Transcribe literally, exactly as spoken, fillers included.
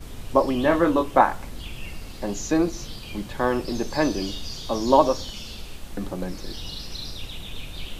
But we never look back, and since we turned independent, a lot of implemented.